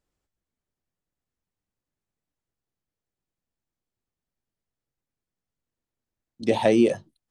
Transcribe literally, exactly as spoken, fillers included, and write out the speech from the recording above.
دي حقيقة.